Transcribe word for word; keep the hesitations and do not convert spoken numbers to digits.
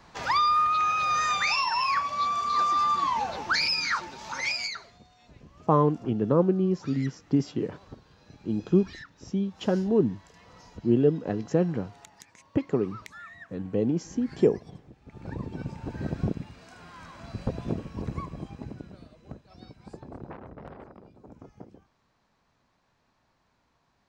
Found in the nominees list this year include See Chun-moon, William Alexander, Pickering, and Benny Se Teo.